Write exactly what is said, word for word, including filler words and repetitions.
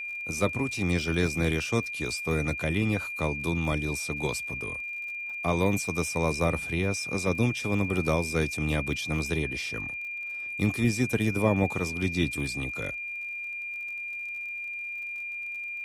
За прутьями железной решетки, стоя на коленях, колдун молился Господу. Алонсо де Салазар Фриас задумчиво наблюдал за этим необычным зрелищем. Инквизитор едва мог разглядеть узника.